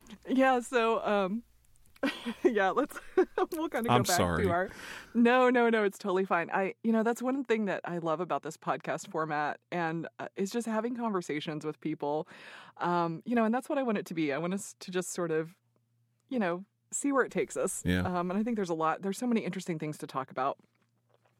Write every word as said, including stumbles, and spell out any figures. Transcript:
Yeah, so, um, yeah, let's, we'll kind of go I'm back sorry. to our, no, no, no, it's totally fine. I, you know, that's one thing that I love about this podcast format, and uh, is just having conversations with people, um, you know, and that's what I want it to be. I want us to just sort of, you know, see where it takes us. Yeah. Um, and I think there's a lot, there's so many interesting things to talk about.